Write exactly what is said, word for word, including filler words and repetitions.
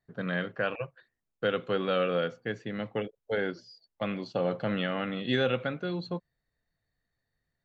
tener el carro, pero pues la verdad es que sí me acuerdo pues cuando usaba camión y, y de repente uso